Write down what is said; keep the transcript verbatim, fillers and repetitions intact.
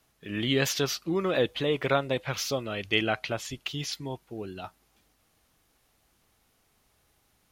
Li estas unu el plej grandaj personoj de la klasikismo pola.